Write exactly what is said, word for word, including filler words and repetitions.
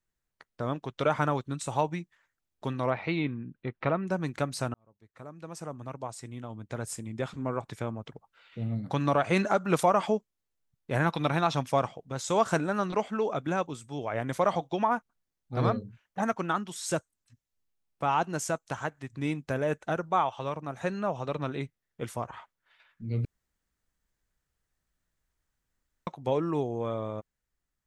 تمام. كنت رايح انا واتنين صحابي. كنا رايحين، الكلام ده من كام سنه يا رب، الكلام ده مثلا من اربع سنين او من ثلاث سنين، دي اخر مره رحت فيها مطروح. تمام. كنا رايحين قبل فرحه. يعني احنا كنا رايحين عشان فرحه، بس هو خلانا نروح له قبلها باسبوع، يعني فرحه الجمعه. تمام. ايوه. احنا كنا عنده السبت. فقعدنا السبت حد اتنين تلات اربع، وحضرنا الحنه وحضرنا الايه، الفرح. جميل. كنت بقول له